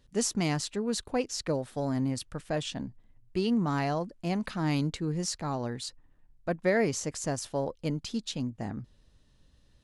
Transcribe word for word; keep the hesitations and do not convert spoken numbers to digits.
This master was quite skillful in his profession, being mild and kind to his scholars, but very successful in teaching them.